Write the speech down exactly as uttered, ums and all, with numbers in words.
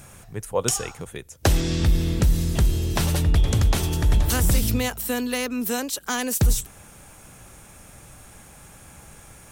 mit For the Sake of It. Was ich mir für ein Leben wünsch, eines des